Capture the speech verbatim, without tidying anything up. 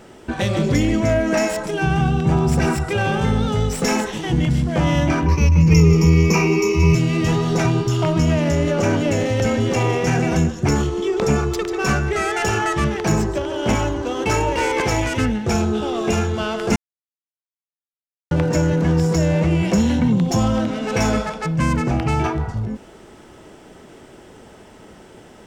And we were as close, as close as any friend could be. Oh yeah, oh yeah, oh yeah. You took my girl, it's gone, gone away. Oh my, and I say one love.